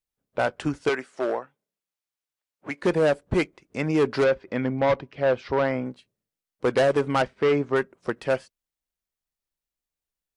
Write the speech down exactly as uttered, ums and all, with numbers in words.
two thirty-four. We could have picked any address in the multicast range, but that is my favorite for testing.